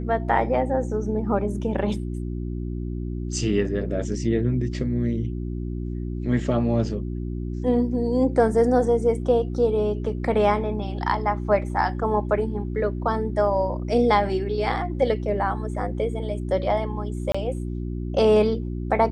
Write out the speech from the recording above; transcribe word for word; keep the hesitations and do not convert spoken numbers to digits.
batallas a sus mejores guerreros. Sí, es verdad, eso sí es un dicho muy, muy famoso. Ujú. Entonces no sé si es que quiere que crean en él a la fuerza, como por ejemplo cuando en la Biblia, de lo que hablábamos antes, en la historia de Moisés, él para